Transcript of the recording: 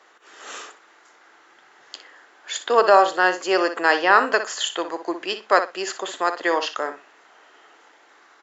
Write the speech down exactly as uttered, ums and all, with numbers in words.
Что должна сделать на Яндекс, чтобы купить подписку смотрешка?